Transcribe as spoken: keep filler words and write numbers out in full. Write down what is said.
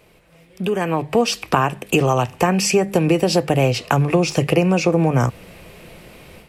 Durant el postpart i la lactància també desapareix amb l'ús de cremes hormonals.